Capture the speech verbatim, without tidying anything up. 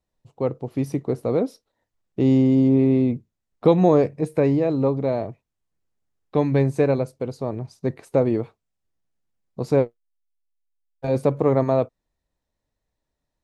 cuerpo físico esta vez, y cómo e- esta I A logra convencer a las personas de que está viva. O sea, está programada